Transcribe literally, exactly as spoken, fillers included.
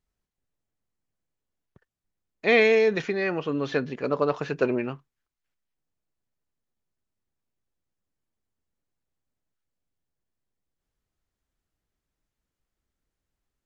Eh, definiremos etnocéntrica, no conozco ese término.